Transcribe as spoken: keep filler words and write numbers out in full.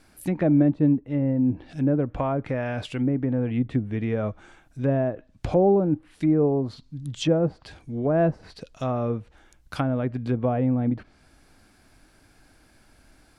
I think I mentioned in another podcast or maybe another YouTube video that Poland feels just west of kind of like the dividing line between